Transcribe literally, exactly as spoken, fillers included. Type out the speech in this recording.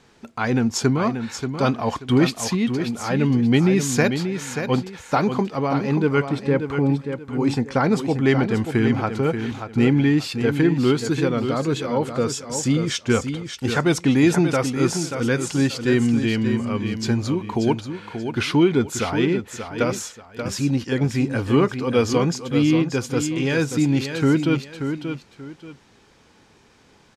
einem Zimmer, einem Zimmer dann auch dann durchzieht, auch durchzieht in einem Miniset. Mini und dann und kommt aber am Ende wirklich der Punkt, wo ich ein kleines Problem mit dem Film hatte, nämlich der Film löst sich ja dann dadurch auf, dass sie stirbt. Ich habe jetzt gelesen, dass es letztlich dem, dem ähm, Zensurcode geschuldet sei, dass sie nicht irgendwie erwürgt oder sonst wie, dass, dass er sie nicht tötet,